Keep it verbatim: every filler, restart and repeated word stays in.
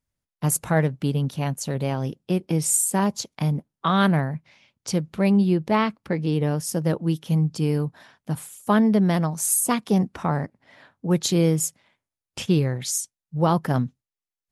as part of Beating Cancer Daily. It is such an honor to bring you back, Pergito, so that we can do the fundamental second part, which is tears. Welcome.